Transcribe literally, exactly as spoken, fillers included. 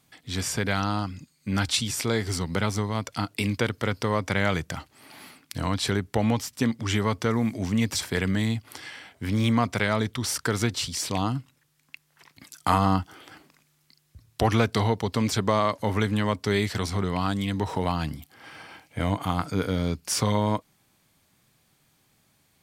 že se dá na číslech zobrazovat a interpretovat realita. Jo, čili pomoct těm uživatelům uvnitř firmy vnímat realitu skrze čísla a podle toho potom třeba ovlivňovat to jejich rozhodování nebo chování. Jo, a e, co